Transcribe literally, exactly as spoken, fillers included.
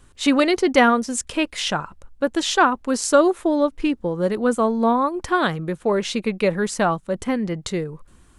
She went into Downes's cake shop, but the shop was so full of people that it was a long time before she could get herself attended to.